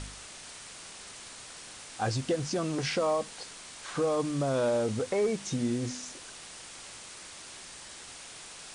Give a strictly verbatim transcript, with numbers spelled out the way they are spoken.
As you can see on the shot from uh, the eighties,